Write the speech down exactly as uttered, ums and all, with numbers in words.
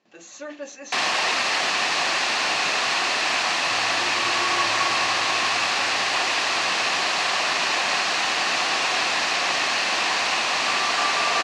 The surface is...